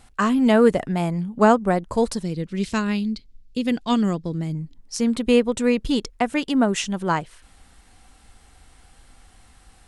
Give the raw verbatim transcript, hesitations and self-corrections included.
I know that men, well-bred, cultivated, refined, even honorable men, seem to be able to repeat every emotion of life.